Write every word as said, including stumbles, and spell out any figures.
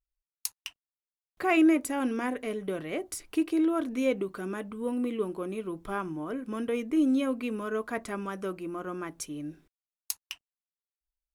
Ka in e taon mar Eldoret, kik iluor dhi e duka maduong' miluongo ni Rupaa Mall mondo idhi inyiew gimoro kata madho gimoro matin.